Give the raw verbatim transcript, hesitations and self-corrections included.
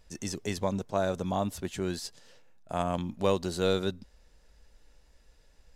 is is won the Player of the Month, which was um, well deserved.